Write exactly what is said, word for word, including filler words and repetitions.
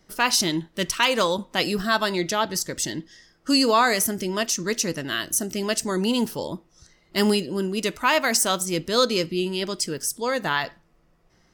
profession, the title that you have on your job description. Who you are is something much richer than that, something much more meaningful. And we, when we deprive ourselves the ability of being able to explore that,